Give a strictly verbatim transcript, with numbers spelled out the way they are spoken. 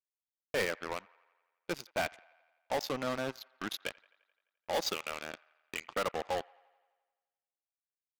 Hey everyone, this is Patrick, also known as Bruce Banner, also known as the Incredible Hulk.